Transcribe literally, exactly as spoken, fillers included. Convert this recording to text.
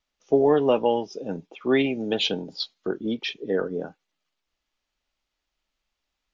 four levels and three missions for each area.